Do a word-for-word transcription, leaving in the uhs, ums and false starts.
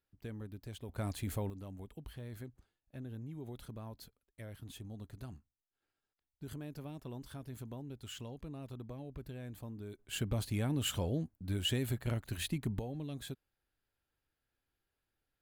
september de testlocatie Volendam wordt opgegeven en er een nieuwe wordt gebouwd ergens in Monnikendam. De gemeente Waterland gaat in verband met de sloop en later de bouw op het terrein van de Sebastianusschool de zeven karakteristieke bomen langs het